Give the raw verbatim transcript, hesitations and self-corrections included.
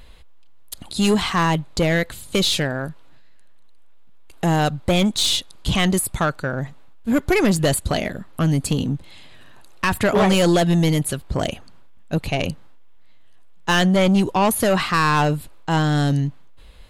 you had Derek Fisher uh, bench Candace Parker, pretty much the best player on the team, after right. only eleven minutes of play. Okay. And then you also have um,